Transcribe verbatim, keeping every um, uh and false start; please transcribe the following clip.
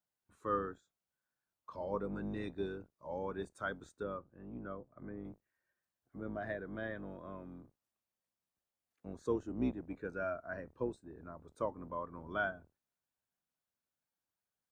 first, called him a nigga, all this type of stuff. And, you know, I mean, I remember I had a man on um on social media because I, I had posted it and I was talking about it on live.